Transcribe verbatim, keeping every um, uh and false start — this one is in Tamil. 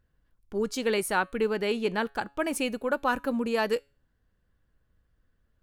பூச்சிகளை சாப்பிடுவதை என்னால் கற்பனை செய்து கூட பார்க்க முடியாது.